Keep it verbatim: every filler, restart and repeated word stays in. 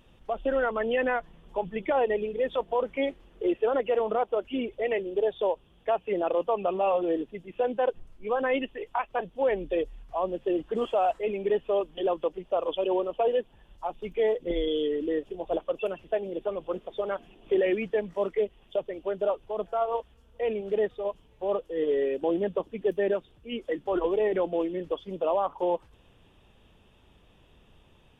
Va a ser una mañana complicada en el ingreso porque eh, se van a quedar un rato aquí en el ingreso, casi en la rotonda al lado del City Center, y van a irse hasta el puente, a donde se cruza el ingreso de la autopista Rosario-Buenos Aires. Así que eh, le decimos a las personas que están ingresando por esta zona que la eviten porque ya se encuentra cortado el ingreso por eh, movimientos piqueteros y el polo obrero, movimientos sin trabajo,